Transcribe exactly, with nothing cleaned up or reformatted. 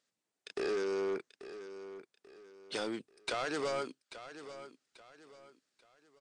Ee, e, ya galiba galiba galiba galiba